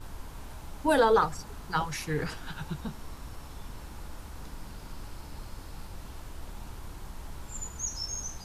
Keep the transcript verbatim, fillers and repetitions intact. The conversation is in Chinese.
为了老师，老师，